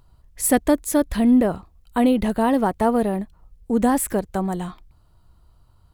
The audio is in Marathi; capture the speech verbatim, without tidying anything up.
सततचं थंड आणि ढगाळ वातावरण उदास करतं मला.